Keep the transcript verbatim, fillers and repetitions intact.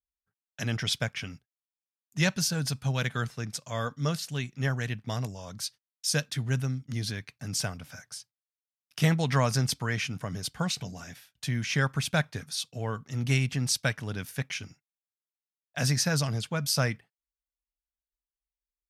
and introspection. The episodes of Poetic Earthlings are mostly narrated monologues set to rhythm, music, and sound effects. Campbell draws inspiration from his personal life to share perspectives or engage in speculative fiction. As he says on his website,